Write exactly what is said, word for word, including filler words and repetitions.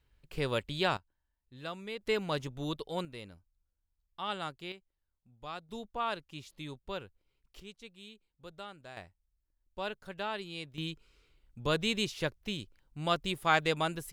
खेवटिया लम्मे ते मजबूत होंदे न, हालां-के बाद्धू भार किश्ती उप्पर खिच्च गी बधांदा ऐ, पर खढारियें दी बधी दी शक्ति मती फायदेमंद सी।